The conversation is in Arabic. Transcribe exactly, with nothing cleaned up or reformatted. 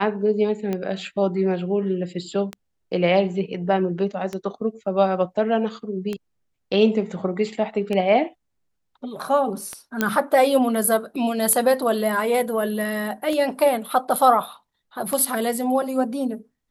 ساعات جوزي مثلا ميبقاش فاضي، مشغول في الشغل، العيال زهقت بقى من البيت وعايزة تخرج، فبضطر انا اخرج بيه. ايه، انت بتخرجيش لوحدك في العيال؟ خالص، انا حتى اي مناسب- مناسبات ولا اعياد ولا ايا كان، حتى فرح فسحه لازم هو اللي يودينا.